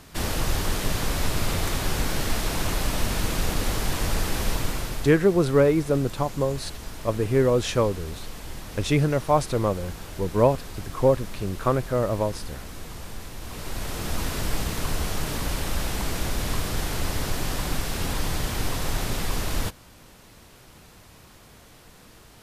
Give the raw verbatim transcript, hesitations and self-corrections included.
Deirdre was raised on the topmost of the hero's shoulders, and she and her foster mother were brought to the court of King Connachar of Ulster.